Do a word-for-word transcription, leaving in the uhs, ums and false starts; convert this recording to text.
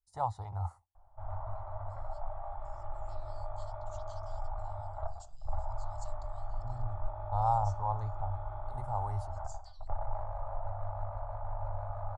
叫谁呢？啊，多丽卡，丽卡我也喜欢。